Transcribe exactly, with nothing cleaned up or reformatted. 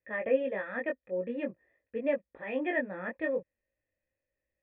കടയിലാകെ പൊടിയും പിന്നെ ഭയങ്കര നാറ്റവും.